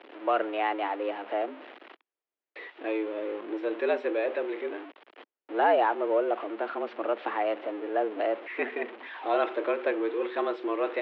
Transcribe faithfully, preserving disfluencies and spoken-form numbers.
برن يعني عليها، فاهم؟ ايوه ايوه. نزلت لها سباقات قبل كده؟ لا يا عم، بقول لك قمتها خمس مرات في حياتي، الحمد لله الباقات. انا افتكرتك بتقول خمس مرات